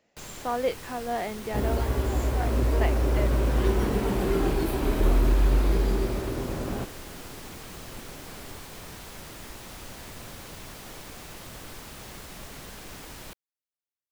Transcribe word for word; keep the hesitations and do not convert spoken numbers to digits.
solid color and the other one is like black and